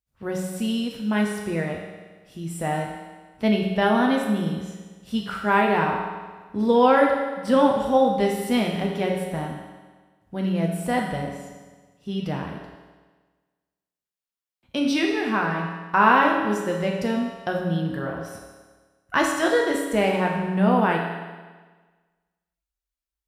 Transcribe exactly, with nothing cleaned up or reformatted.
"Receive my spirit," he said. Then he fell on his knees. He cried out, "Lord, don't hold this sin against them." When he had said this, he died. In junior high, I was the victim of mean girls. I still to this day have no idea